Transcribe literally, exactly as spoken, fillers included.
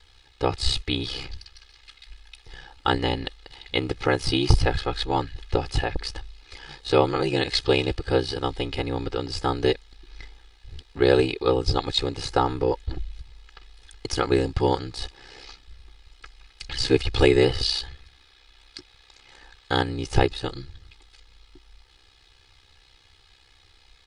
dot speak, and then in the parentheses text box one dot text. So I'm not really going to explain it because I don't think anyone would understand it. Really, well, there's not much to understand, but it's not really important. So if you play this and you type something,